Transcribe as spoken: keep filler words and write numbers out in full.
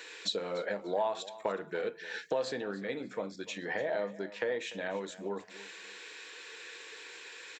Uh, have lost quite a bit. Plus, any remaining funds that you have, the cash now is worth